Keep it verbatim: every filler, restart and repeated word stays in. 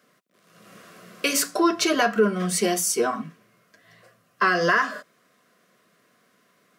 Escuche la pronunciación. Alaj,